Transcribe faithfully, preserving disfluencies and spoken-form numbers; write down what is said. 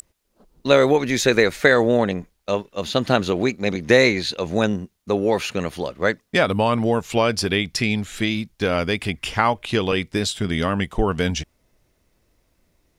Larry, what would you say they have fair warning of, of sometimes a week, maybe days, of when the wharf's going to flood, right? Yeah, the Mon Wharf floods at eighteen feet. Uh, they can calculate this through the Army Corps of Engineers.